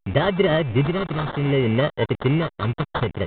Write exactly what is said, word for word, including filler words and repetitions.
దాద్రా గుజరాత్ రాష్ట్రంలో ఉన్న ఒక చిన్న అంతఃక్షేత్రం.